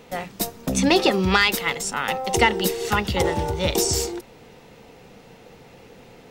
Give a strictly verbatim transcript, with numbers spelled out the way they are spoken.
There. To make it my kind of song, it's gotta be funkier than this.